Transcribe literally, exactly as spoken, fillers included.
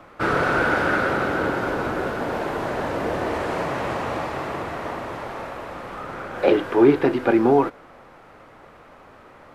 È il poeta di primor